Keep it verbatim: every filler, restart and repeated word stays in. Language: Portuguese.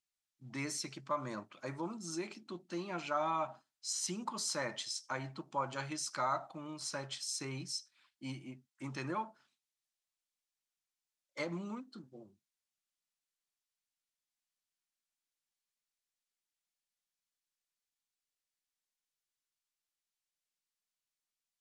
desse equipamento. Aí vamos dizer que tu tenha já cinco sets, aí tu pode arriscar com um set seis, e, e, entendeu? É muito bom.